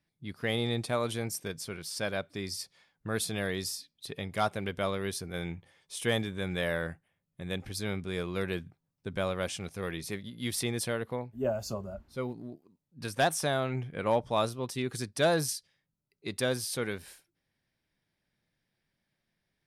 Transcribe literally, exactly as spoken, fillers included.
Ukrainian intelligence that sort of set up these mercenaries to, and got them to Belarus and then stranded them there and then presumably alerted the Belarusian authorities. Have you you've seen this article? Yeah, I saw that. So does that sound at all plausible to you? Because it does, it does sort of